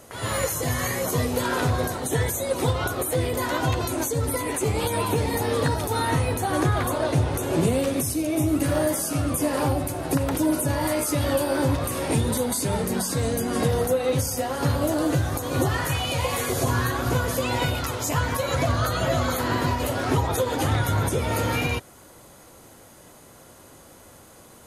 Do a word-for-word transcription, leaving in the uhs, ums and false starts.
年轻的心跳并不再骄傲，眼中深深的微笑。花言花和水，相聚的人海，共筑桃天。